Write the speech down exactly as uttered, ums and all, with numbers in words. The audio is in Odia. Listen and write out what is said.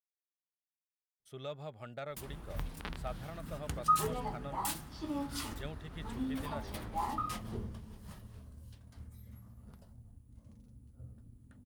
ସୁଲଭ ଭଣ୍ଡାରଗୁଡ଼ିକ ସାଧାରଣତଃ ପ୍ରଥମ ସ୍ଥାନ ନୁହେଁ, ଯେଉଁଠିକି ଛୁଟି ଦିନରେ